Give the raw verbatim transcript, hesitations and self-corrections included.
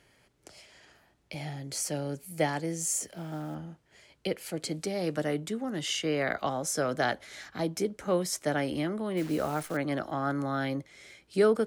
And so that is uh, it for today. But I do want to share also that I did post that I am going to be offering an online yoga